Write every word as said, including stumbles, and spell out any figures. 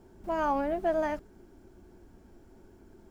เปล่าไม่ได้เป็นไร